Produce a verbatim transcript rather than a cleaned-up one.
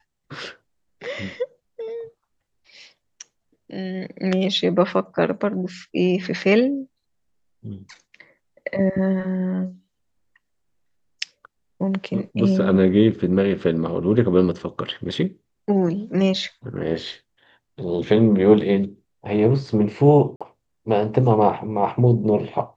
مم، ماشي، بفكر برضو في ايه، في فيلم. مم. آه ممكن بص ايه. انا جاي في دماغي فيلم هقوله لك قبل ما تفكر، ماشي؟ قول ماشي. ماشي. الفيلم بيقول ايه؟ هي بص من فوق، ما انت مع مع- محمود نور الحق.